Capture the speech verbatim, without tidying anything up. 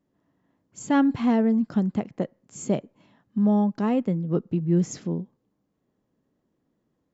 some parent contacted said more guidance would be useful